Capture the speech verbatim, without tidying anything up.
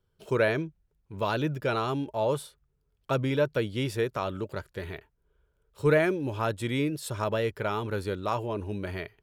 خُریم، والد کا نام اوس، قبیلہ طیّ سے تعلق رکھتے ہیں۔ خُریم مہاجرین صحابۂ کرام رضی اللہ عنھم میں ہیں۔